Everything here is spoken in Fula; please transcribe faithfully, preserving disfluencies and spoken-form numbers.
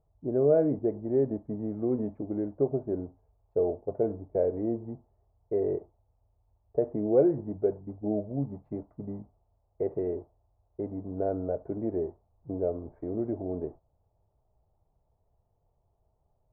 ina wawi jaggirede fijirloji cukalel tokosel taw potal jikareji e tati walji baddi goguji cirtuɗi ete eɗi nannatodire ngam fewnude hunde